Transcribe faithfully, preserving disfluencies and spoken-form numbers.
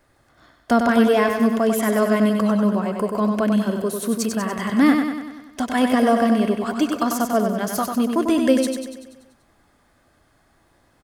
तपाईले आफ्नो पैसा लगानी गर्नुभएको कम्पनीहरूको सूचीको आधारमा तपाईका लगानीहरू अधिक असफल हुन सक्ने पो देख्दैछु।